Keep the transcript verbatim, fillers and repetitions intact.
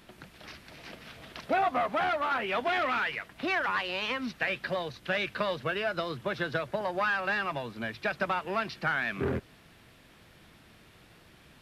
Wilbur, where are you? Where are you? Here I am. Stay close, stay close, will you? Those bushes are full of wild animals, and it's just about lunchtime.